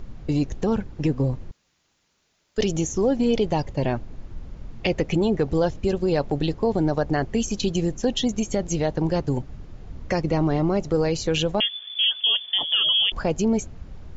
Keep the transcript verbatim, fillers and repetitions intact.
Виктор Гюго. Предисловие редактора. Эта книга была впервые опубликована в тысяча девятьсот шестьдесят девятом году, когда моя мать была еще жива. Необходимость